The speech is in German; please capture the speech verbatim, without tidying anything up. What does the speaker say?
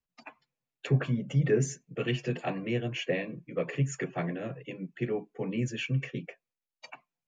Thukydides berichtet an mehreren Stellen über Kriegsgefangene im Peloponnesischen Krieg.